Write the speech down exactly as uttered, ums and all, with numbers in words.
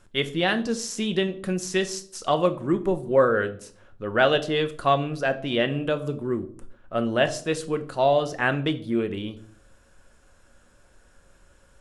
If the antecedent consists of a group of words, the relative comes at the end of the group, unless this would cause ambiguity.